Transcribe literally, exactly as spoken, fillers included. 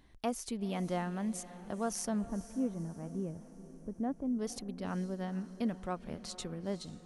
As to the endowments, there was some confusion of ideas, but nothing was to be done with them inappropriate to religion.